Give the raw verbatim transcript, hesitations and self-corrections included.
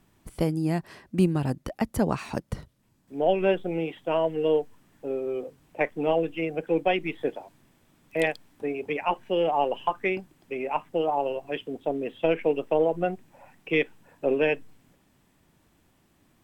الثانية بمرض التوحد. ما لازم يستعملوا تكنولوجيا مثل بيبي سيتر، بيأثر على الحكي، بيأثر على ايش بنسميه social development، كيف الولد